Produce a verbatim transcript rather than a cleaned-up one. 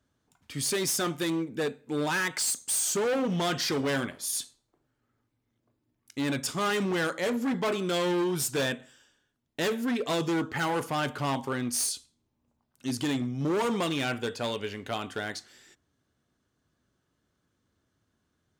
to say something that lacks so much awareness in a time where everybody knows that every other Power Five conference is getting more money out of their television contracts.